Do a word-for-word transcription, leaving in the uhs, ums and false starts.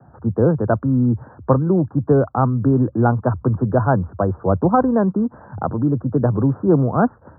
kita, tetapi perlu kita ambil langkah pencegahan supaya suatu hari nanti apabila kita dah berusia Muaz,